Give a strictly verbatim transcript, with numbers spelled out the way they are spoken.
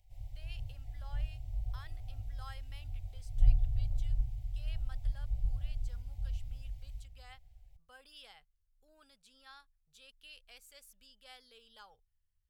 ते employ unemployment district बिच्च के मतलब पूरे जम्मू कश्मीर बिच्च गै बड़ी ऐ हून जि'यां जेकेएसएसबी गै लेई लैओ